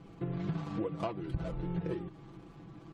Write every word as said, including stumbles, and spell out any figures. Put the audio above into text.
what others have to pay.